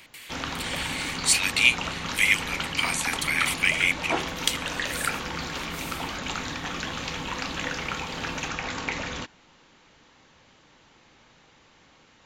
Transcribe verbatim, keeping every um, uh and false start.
Cela dit, veillons à ne pas être effrayés par qui nous fait.